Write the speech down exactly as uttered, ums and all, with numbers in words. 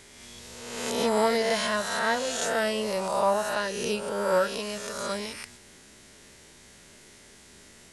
He wanted to have highly trained and qualified people working at the clinic.